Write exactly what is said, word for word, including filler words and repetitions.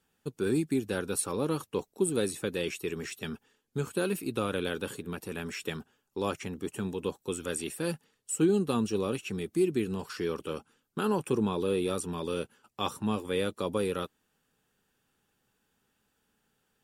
Böyük bir dərdə salaraq doqquz vəzifə dəyişdirmişdim. Müxtəlif idarələrdə xidmət eləmişdim. Lakin bütün bu doqquz vəzifə suyun damcıları kimi bir-birinə oxşuyurdu. Mən oturmalı, yazmalı, axmaq və ya qaba irad